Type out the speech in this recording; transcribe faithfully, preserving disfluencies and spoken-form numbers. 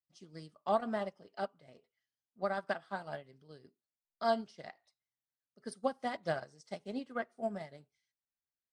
you leave automatically update, what I've got highlighted in blue, unchecked. Because what that does is take any direct formatting